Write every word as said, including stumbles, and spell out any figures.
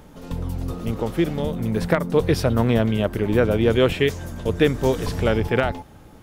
Nin confirmo, nin descarto, esa non é a miña prioridade a día de hoxe, o tempo esclarecerá